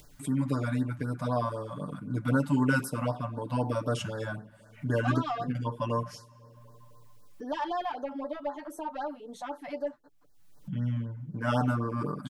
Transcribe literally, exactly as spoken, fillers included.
في موضة غريبة كده طالعة لبنات وولاد، صراحة الموضوع بقى بشع يعني، بيقلدوا اه كده وخلاص. لا لا لا، ده الموضوع بقى حاجة صعبة قوي، مش عارفة ايه ده. مم. لا أنا